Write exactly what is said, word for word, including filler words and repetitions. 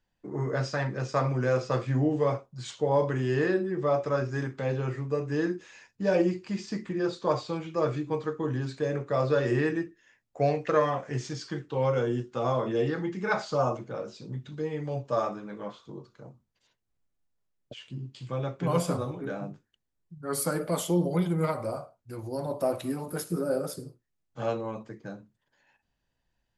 o- essa, essa mulher, essa viúva, descobre ele, vai atrás dele, pede ajuda dele, e aí que se cria a situação de Davi contra Golias, que aí no caso é ele contra esse escritório aí e tal. E aí é muito engraçado, cara, assim, muito bem montado o negócio todo, cara. Acho que, que vale a pena você dar Nossa, uma olhada. essa aí passou longe do meu radar. Eu vou anotar aqui e vou pesquisar ela assim. Anota, cara.